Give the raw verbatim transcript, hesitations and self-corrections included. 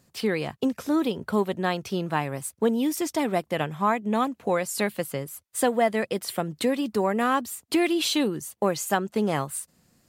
bacteria, including COVID nineteen virus, when use is directed on hard, non-porous surfaces. So whether it's from dirty doorknobs, dirty shoes, or something else,